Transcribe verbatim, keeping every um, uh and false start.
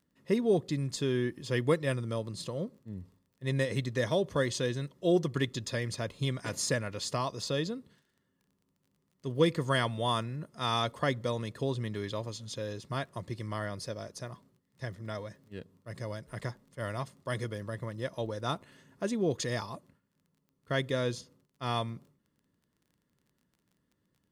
He walked into – so he went down to the Melbourne Storm mm. and in there he did their whole preseason. All the predicted teams had him at centre to start the season. The week of round one, uh, Craig Bellamy calls him into his office and says, mate, I'm picking Marion Seve at centre. Came from nowhere. Yeah. Branko went, okay, fair enough. Branko being Branko went, yeah, I'll wear that. As he walks out, Craig goes, um,